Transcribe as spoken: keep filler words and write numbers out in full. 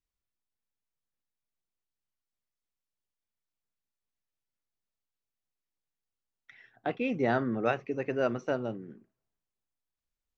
اكيد يا عم، الواحد كده كده مثلا